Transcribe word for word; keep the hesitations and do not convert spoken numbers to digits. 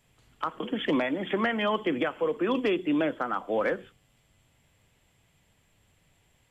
Αυτό τι σημαίνει? Σημαίνει ότι διαφοροποιούνται οι τιμές αναχώρες